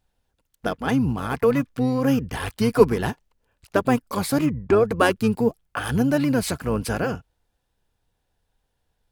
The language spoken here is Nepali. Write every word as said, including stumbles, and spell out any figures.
तपाईँ माटोले पुरै ढाकिएको बेला तपाईँ कसरी डर्ट बाइकिङको आनन्द लिन सक्नुहुन्छ र?